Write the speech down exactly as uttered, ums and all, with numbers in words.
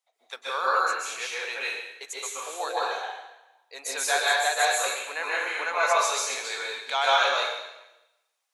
the birds shifted. It's before that. And so that's, that's, that's like, whenever, whenever I was listening to it, the guy, like,